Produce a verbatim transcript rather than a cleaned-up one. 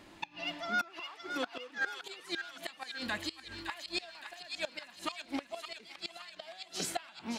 Doutor, o que esse homem está fazendo aqui? Aqui é uma sala de operações, mas você tem que ir lá e daí a gente sabe.